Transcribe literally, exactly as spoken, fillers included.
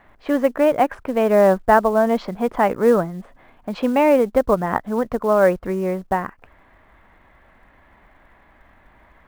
She was a great excavator of Babylonish and Hittite ruins, and she married a diplomat who went to glory three years back.